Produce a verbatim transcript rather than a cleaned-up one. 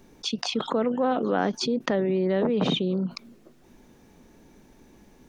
iki gikorwa bacyitabira bishimye